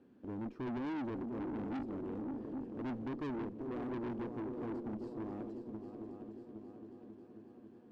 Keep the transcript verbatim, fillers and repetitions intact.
And Trey Wayne's over there, he's not in. I think Booker will probably get the replacement slot.